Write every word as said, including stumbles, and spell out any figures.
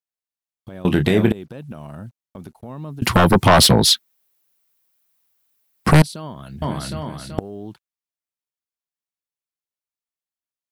by Elder David A. Bednar of the Quorum of the Twelve Apostles. Press on, press on, on. Hold.